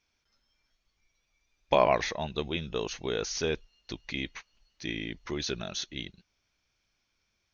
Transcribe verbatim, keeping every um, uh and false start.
Bars on the windows were set to keep the prisoners in.